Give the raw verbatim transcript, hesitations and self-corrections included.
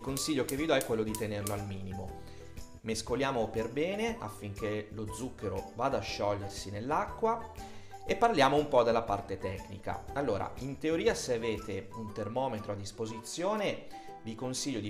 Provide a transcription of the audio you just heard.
Il consiglio che vi do è quello di tenerlo al minimo. Mescoliamo per bene affinché lo zucchero vada a sciogliersi nell'acqua e parliamo un po' della parte tecnica. Allora, in teoria, se avete un termometro a disposizione, vi consiglio di